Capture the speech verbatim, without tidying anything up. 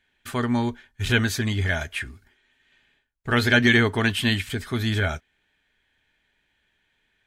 formou řemeslných hráčů. Prozradili ho konečně již předchozí řád.